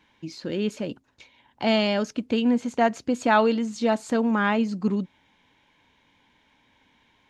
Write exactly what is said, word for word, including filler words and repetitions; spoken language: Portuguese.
Isso, esse aí. É, os que têm necessidade especial, eles já são mais grudos.